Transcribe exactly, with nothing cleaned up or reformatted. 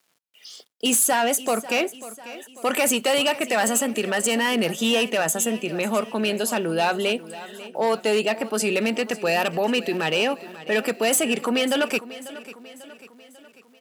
¿Y sabes por qué? Porque así te diga que te vas a sentir más llena de energía y te vas a sentir mejor comiendo saludable, o te diga que posiblemente te puede dar vómito y mareo, pero que puedes seguir comiendo lo que